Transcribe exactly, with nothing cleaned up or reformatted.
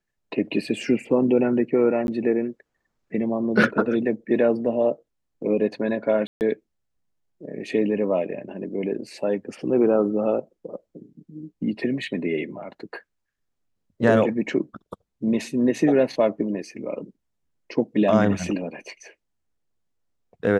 Tepkisi şu son dönemdeki öğrencilerin benim anladığım kadarıyla biraz daha öğretmene karşı e, şeyleri var yani. Hani böyle saygısını biraz daha yitirmiş mi diyeyim artık. Yani Öyle bir çok nesil nesil biraz farklı bir nesil var. Çok bilen bir aynen. nesil var açıkçası. Evet.